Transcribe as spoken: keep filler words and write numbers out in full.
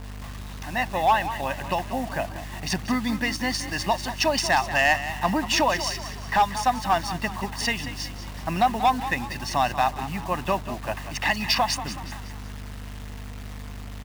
And therefore I employ a dog walker. It's a booming business, there's lots of choice out there, and with choice comes sometimes some difficult decisions. And the number one thing to decide about when you've got a dog walker is, can you trust them?